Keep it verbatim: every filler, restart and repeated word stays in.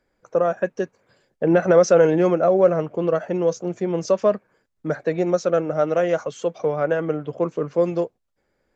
اختراع حتة إن إحنا مثلا اليوم الأول هنكون رايحين واصلين فيه من سفر، محتاجين مثلا هنريح الصبح وهنعمل دخول في الفندق،